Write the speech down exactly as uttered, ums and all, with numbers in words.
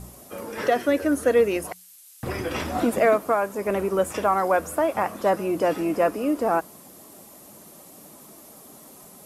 Definitely consider these. These arrow frogs are going to be listed on our website at w w w dot